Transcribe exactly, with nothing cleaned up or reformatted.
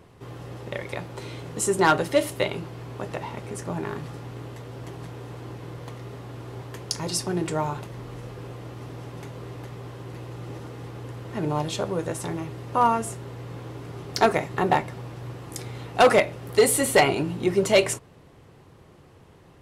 There we go. This is now the fifth thing. What the heck is going on? I just want to draw. I'm having a lot of trouble with this, aren't I? Pause. Okay, I'm back. Okay, this is saying you can take